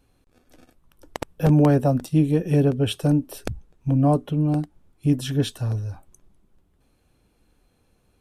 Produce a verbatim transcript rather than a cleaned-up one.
A moeda antiga era bastante monótona e desgastada.